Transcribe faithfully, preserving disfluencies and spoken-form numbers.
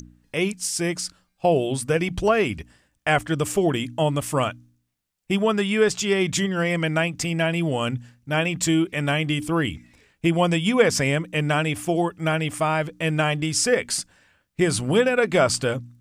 eighty-six holes that he played after the forty on the front. He won the U S G A Junior Am in nineteen ninety-one, ninety-two, and ninety-three. He won the U S Am in ninety-four, ninety-five, and ninety-six. His win at Augusta